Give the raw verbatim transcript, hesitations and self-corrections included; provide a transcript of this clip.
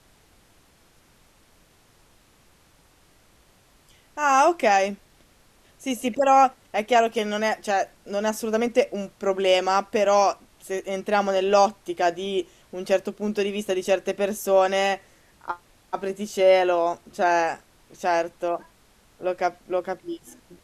Ah, ok. Sì, sì, però è chiaro che non è, cioè, non è assolutamente un problema, però se entriamo nell'ottica di un certo punto di vista di certe persone, a- apriti cielo, cioè, certo, lo cap- lo capisco.